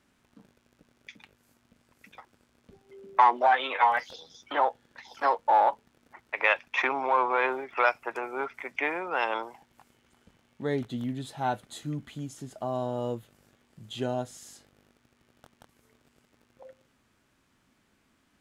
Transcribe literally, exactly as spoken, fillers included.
Um, writing on snow, snowball. I got two more rows left of the roof to do, and... Ray, do you just have two pieces of just...